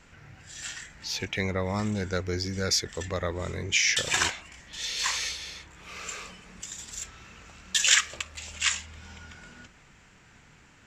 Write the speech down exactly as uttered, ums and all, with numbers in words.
سیټینګ روان دی دا به ځي داسې په بره باندې انشاءالله.